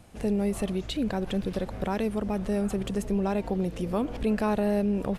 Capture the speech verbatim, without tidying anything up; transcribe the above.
De noi servicii în cadrul Centrului de Recuperare, e vorba de un serviciu de stimulare cognitivă, prin care